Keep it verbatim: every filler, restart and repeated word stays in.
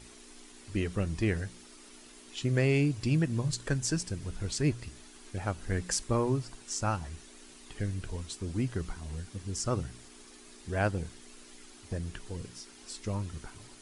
Be a frontier, she may deem it most consistent with her safety to have her exposed side turned towards the weaker power of the Southern, rather than towards the stronger power.